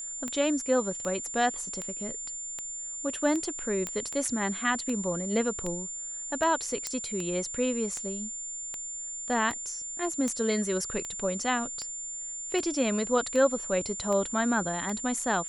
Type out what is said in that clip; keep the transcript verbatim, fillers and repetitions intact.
of James Gilverthwaite's birth certificate, which went to prove that this man had been born in Liverpool about sixty-two years previously. That, as Mister Lindsay was quick to point out, fitted in with what Gilverthwaite had told my mother and myself